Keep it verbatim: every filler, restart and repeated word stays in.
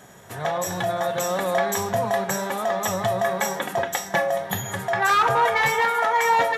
Ram Narayan